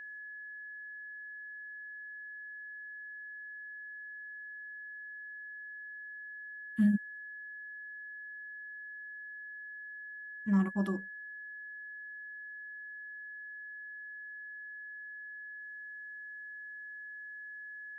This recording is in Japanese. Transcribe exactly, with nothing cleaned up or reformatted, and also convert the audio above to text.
うん。なるほど。